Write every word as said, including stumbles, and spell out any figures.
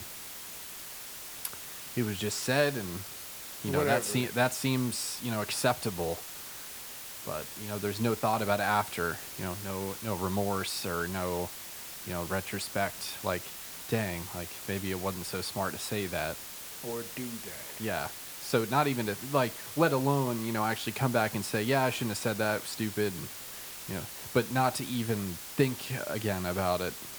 it was just said, and you know Whatever. that se- that seems you know acceptable. But you know, there's no thought about it after. You know, no no remorse or no you know retrospect. Like, dang, like maybe it wasn't so smart to say that or do that. Yeah. So not even to like, let alone you know actually come back and say, yeah, I shouldn't have said that, stupid, and, you know, but not to even think again about it.